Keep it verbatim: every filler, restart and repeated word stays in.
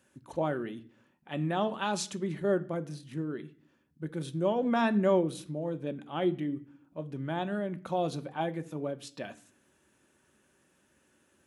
inquiry, and now ask to be heard by this jury, because no man knows more than I do of the manner and cause of Agatha Webb's death.